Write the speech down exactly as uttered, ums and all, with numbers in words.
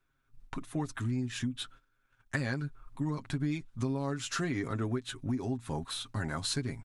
put forth green shoots, and grew up to be the large tree under which we old folks are now sitting.